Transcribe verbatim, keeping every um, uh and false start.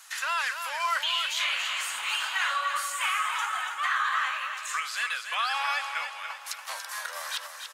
Time for E J's Reno Saturday Night. Presented by no one. Oh, gosh.